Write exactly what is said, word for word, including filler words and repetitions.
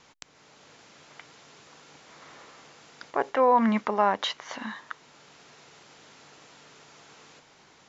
потом не плачется